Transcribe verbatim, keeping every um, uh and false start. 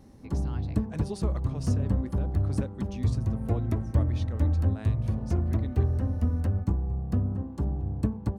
Exciting. And there's also a cost saving with that because that reduces the volume of rubbish going to landfill. So if we can